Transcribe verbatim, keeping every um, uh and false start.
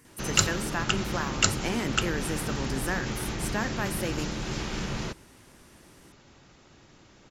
To show-stopping flowers and irresistible desserts, start by saving